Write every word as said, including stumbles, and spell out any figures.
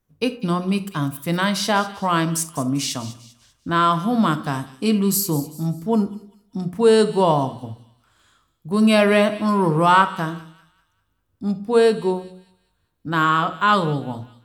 Economic and Financial Crimes Commission na-ahụ maka ịlụso mpụ mpụ ego ọgụ, gụnyere nrụrụ aka, mpụ ego na aghụghọ